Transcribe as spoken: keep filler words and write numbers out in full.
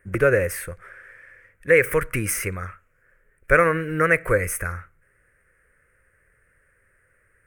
Capito adesso? Lei è fortissima, però non, non è questa.